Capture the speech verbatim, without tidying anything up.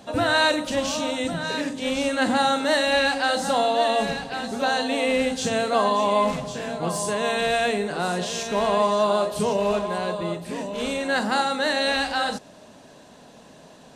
عمر کشید این همه عذاب ولی چرا حسین اشکاتو ندید؟ این همه